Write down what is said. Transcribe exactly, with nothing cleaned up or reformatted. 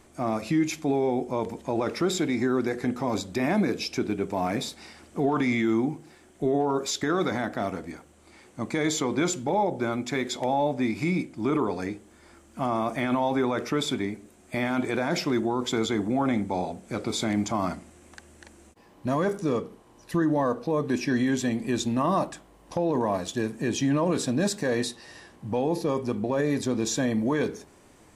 uh, huge flow of electricity here that can cause damage to the device or to you, or scare the heck out of you. Okay, so this bulb then takes all the heat, literally, uh, and all the electricity, and it actually works as a warning bulb at the same time. Now, if the three-wire plug that you're using is not polarized, as you notice in this case, both of the blades are the same width.